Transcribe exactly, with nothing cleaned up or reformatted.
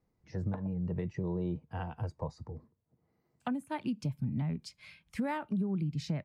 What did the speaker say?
as many individually uh, as possible. On a slightly different note, throughout your leadership,